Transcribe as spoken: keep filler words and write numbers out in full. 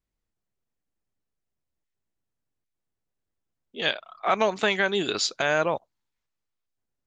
Yeah, I don't think I knew this at all.